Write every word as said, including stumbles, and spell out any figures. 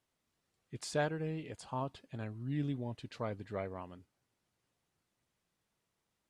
It's Saturday, it's hot, and I really want to try the dry ramen.